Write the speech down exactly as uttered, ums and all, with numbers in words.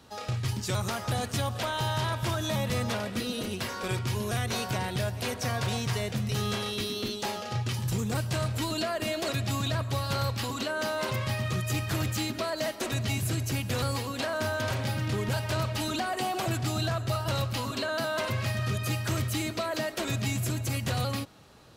चहट चपा फुलर नदी तोर कुआरी गाल के चाबी देती फूल तो फूल रे मोर गुलाब फूल कुची कुची बाले तोर दिसु छे डौला फूल तो फूल रे मोर गुलाब फूल कुची कुची बाले तोर दिसु छे डौला।